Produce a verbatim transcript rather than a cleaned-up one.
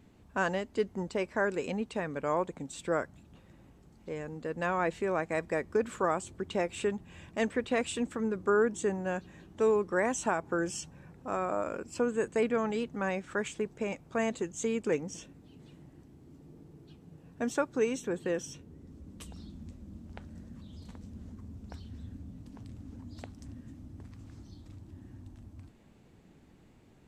And it didn't take hardly any time at all to construct. And uh, now I feel like I've got good frost protection and protection from the birds and the, the little grasshoppers uh, so that they don't eat my freshly planted seedlings. I'm so pleased with this.